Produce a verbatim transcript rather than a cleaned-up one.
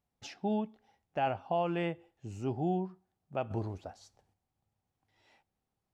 مشهود در حال ظهور و بروز است.